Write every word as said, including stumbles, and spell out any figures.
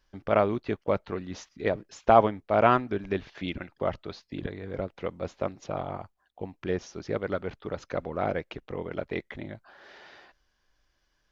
imparato tutti e quattro gli stili, stavo imparando il delfino, il quarto stile, che peraltro è abbastanza complesso sia per l'apertura scapolare che proprio per la tecnica.